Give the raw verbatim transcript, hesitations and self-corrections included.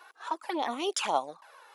How can I tell?